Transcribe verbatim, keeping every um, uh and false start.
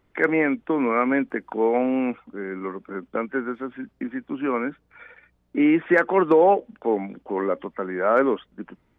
nuevamente con eh, los representantes de esas instituciones y se acordó con, con la totalidad de los diputados